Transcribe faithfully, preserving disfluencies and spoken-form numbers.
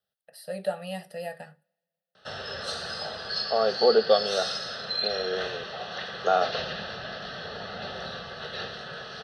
Soy tu amiga, estoy acá. Ay, pobre tu amiga. Eh, nada.